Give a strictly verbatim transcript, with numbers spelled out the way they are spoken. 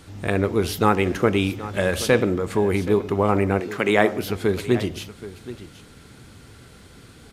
And it was nineteen twenty-seven before he built the one. In nineteen twenty-eight was the first vintage.